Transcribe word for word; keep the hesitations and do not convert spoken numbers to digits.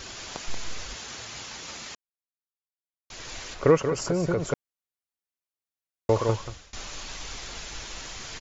Крошка сын, как кроха.